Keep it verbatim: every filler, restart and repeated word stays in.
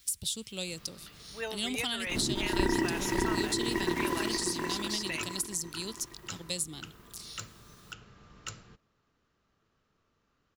זה פשוט לא יהיה טוב. אני לא מוכנה להתקשר לחיות לטובות בזוגיות שלי, ואני מפחדת שזה ימנע ממני להיכנס לזוגיות הרבה זמן.